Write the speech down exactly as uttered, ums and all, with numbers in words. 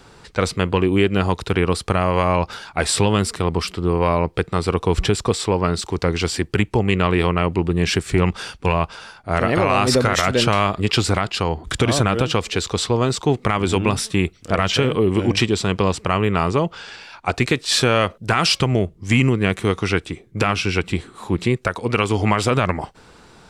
Teraz sme boli u jedného, ktorý rozprával aj slovenské, lebo študoval pätnásť rokov v Československu, takže si pripomínali jeho najobľúbenejší film, bola Ra- Láska Rača, niečo s Račou, ktorý ah, sa natáčal v Československu, práve z oblasti mm. Rače. Mm. Určite som nepovedal správny názov. A ty keď dáš tomu vínu nejakú, akože ti dáš, že ti chutí, tak odrazu ho máš zadarmo.